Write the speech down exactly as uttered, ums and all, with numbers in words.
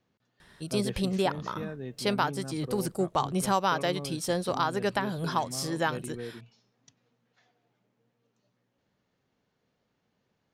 一定是拼量嘛，先把自己的肚子顾饱，你才有办法再去提升说啊，这个蛋很好吃这样子。